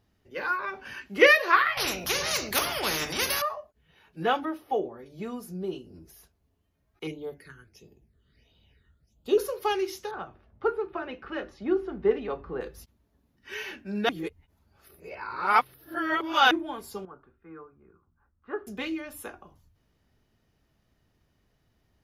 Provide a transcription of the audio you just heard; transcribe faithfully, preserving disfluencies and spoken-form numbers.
Y'all, get high. Get going, you know? Number four, use memes in your content. Do some funny stuff. Put some funny clips. Use some video clips. No, you, yeah, you want someone to feel you. Just be yourself.